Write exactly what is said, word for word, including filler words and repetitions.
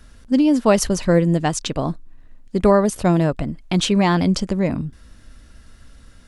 Lydia's voice was heard in the vestibule. The door was thrown open, and she ran into the room.